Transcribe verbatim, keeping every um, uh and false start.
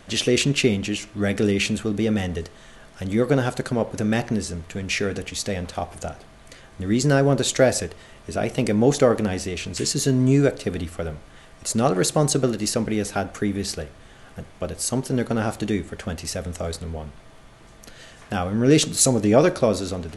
legislation changes, regulations will be amended, and you're going to have to come up with a mechanism to ensure that you stay on top of that. And the reason I want to stress it is I think in most organisations this is a new activity for them. It's not a responsibility somebody has had previously, but it's something they're going to have to do for twenty-seven thousand and one. Now, in relation to some of the other clauses under